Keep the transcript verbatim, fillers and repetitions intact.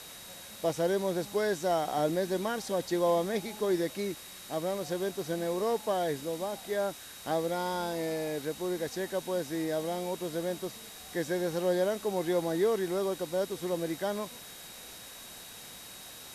Pasaremos después a, al mes de marzo a Chihuahua, México, y de aquí habrán los eventos en Europa, Eslovaquia, habrá eh, República Checa, pues, y habrán otros eventos que se desarrollarán como Río Mayor y luego el Campeonato Suramericano.